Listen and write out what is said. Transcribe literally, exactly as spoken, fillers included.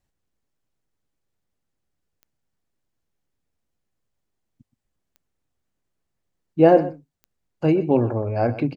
यार सही बोल रहे हो यार, क्योंकि